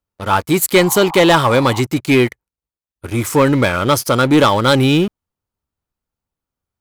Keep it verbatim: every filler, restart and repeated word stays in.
रातींच cancel केल्या हांवें म्हाजी तिकेट. रिफंड मेळनासतनाबी रावना न्ही?